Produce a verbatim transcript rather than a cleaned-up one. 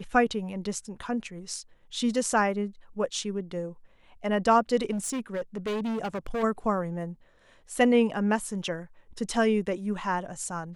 fighting in distant countries, she decided what she would do, and adopted in secret the baby of a poor quarryman, sending a messenger to tell you that you had a son.